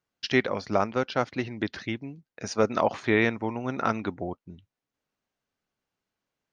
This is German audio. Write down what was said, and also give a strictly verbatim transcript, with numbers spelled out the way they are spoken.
Besteht aus landwirtschaftlichen Betrieben, es werden auch Ferienwohnungen angeboten.